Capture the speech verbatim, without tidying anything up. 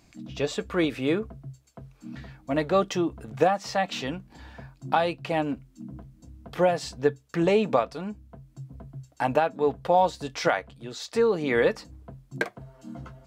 just a preview. When I go to that section, I can press the play button and that will pause the track. You'll still hear it.